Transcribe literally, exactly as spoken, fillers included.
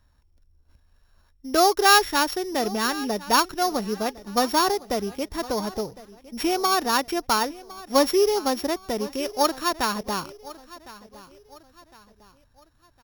ડોગરા શાસન દરમિયાન લદ્દાખનો વહીવટ વઝારત તરીકે થતો હતો, જેમાં રાજ્યપાલ વઝીર એ વઝરત તરીકે ઓળખાતા હતા.